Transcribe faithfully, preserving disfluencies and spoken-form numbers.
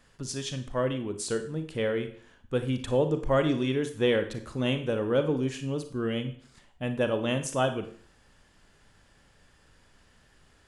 opposition party would certainly carry, but he told the party leaders there to claim that a revolution was brewing and that a landslide would